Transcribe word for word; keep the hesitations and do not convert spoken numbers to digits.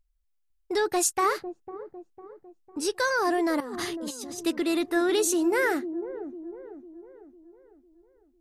どうかした？時間あるなら一緒してくれると嬉しいな。